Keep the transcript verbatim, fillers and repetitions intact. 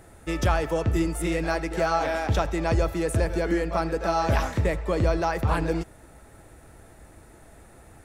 They drive up insane at the car. Yeah. Shot in at your face, left your brain pan the tar. Yeah. Deck where your life pan the